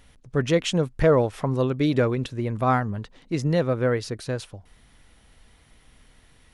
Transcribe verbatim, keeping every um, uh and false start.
The projection of peril from the libido into the environment is never very successful.